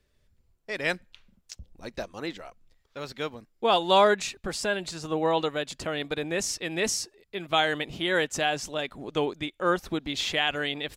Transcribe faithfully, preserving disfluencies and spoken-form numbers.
Hey, Dan. Like that money drop. That was a good one. Well, large percentages of the world are vegetarian, but in this in this environment here, it's as like the the earth would be shattering if